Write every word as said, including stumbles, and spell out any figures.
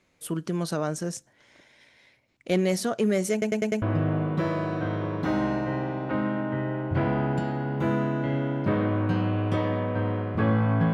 los últimos avances en eso y me decían que